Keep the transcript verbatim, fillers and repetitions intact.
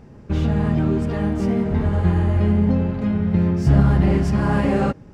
Shadows dancing light, sun is high up.